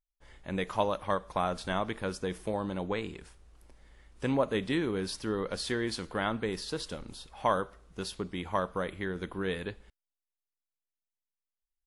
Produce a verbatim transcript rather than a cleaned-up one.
And they call it HAARP clouds now because they form in a wave. Then what they do is through a series of ground-based systems, HAARP, this would be HAARP right here, the grid,